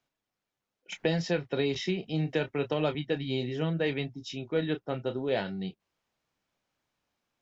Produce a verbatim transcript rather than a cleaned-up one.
Spencer Tracy interpretò la vita di Edison dai venticinque agli ottantadue anni.